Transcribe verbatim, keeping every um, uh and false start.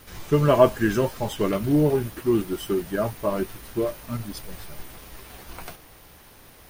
Comme l'a rappelé Jean-François Lamour, une clause de sauvegarde paraît toutefois indispensable.